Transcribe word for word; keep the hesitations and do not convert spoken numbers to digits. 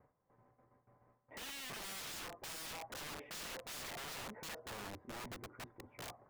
Maybe the crystal shop.